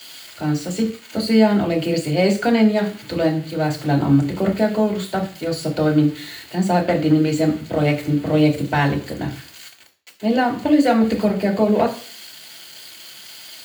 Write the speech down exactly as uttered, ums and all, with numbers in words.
Kanssasi tosiaan olen Kirsi Heiskanen ja tulen Jyväskylän ammattikorkeakoulusta, jossa toimin tämän Cyberdi-nimisen projektin projektipäällikkönä. Meillä on Poliisiammattikorkeakoulu